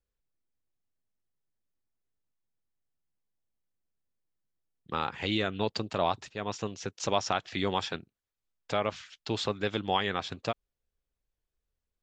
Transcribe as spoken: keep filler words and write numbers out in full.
ما هي النقطة، انت لو قعدت فيها مثلا ست سبع ساعات في يوم عشان تعرف توصل ليفل معين، عشان تعرف